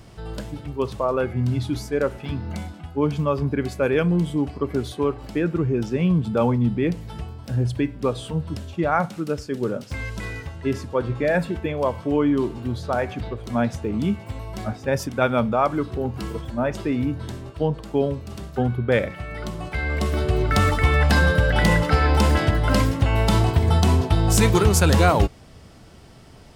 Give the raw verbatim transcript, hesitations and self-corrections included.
Aqui quem vos fala é Vinícius Serafim. Hoje nós entrevistaremos o professor Pedro Rezende, da U N B, a respeito do assunto Teatro da Segurança. Esse podcast tem o apoio do site Profissionais T I. Acesse w w w ponto profissionais t i ponto com ponto b r. Segurança Legal.